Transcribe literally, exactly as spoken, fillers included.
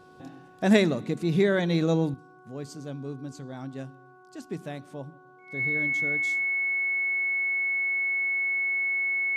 And hey, look, if you hear any little voices and movements around you, just be thankful they're here in church.